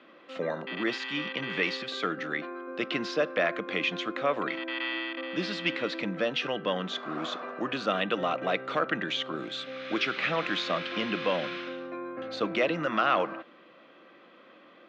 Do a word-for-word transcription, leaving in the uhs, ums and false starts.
perform risky, invasive surgery that can set back a patient's recovery. This is because conventional bone screws were designed a lot like carpenter screws, which are countersunk into bone. So getting them out